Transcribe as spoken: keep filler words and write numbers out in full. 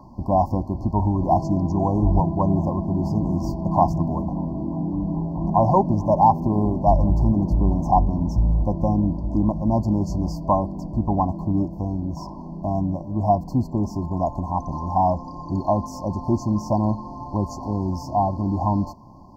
the graphic, the people who would actually enjoy what, what it is that we're producing is across the board. Our hope is that after that entertainment experience happens, that then the imagination is sparked, people want to create things, and we have two spaces where that can happen. We have the Arts Education Center, which is uh, going to be home to